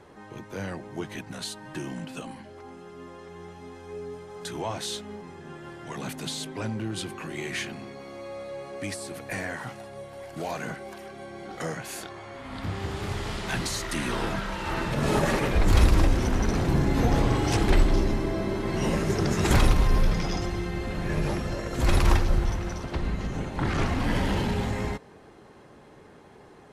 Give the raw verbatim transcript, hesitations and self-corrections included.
but their wickedness doomed them. To us, were left the splendors of creation. Beasts of air, water, earth, and steel.